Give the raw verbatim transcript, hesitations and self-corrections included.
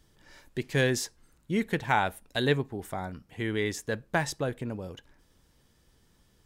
Because you could have a Liverpool fan who is the best bloke in the world,